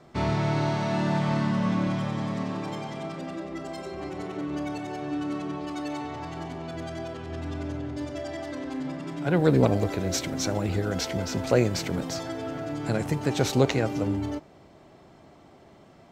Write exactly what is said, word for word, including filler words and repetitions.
I don't really want to look at instruments. I want to hear instruments and play instruments. And I think that just looking at them